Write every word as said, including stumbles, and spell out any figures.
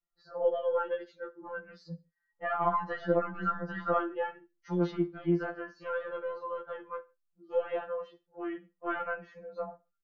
olan olaylar içinde kullanabilirsin. Yani avantajı var, dezavantajı var. Yani çoğu şey iyi zaten siyah ya da beyaz olarak ayırmak zor yani o, şey, o, o yönden düşündüğün zaman.